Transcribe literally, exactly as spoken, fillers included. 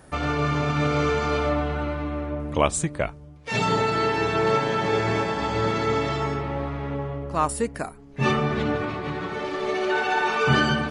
Klasika. Klasika.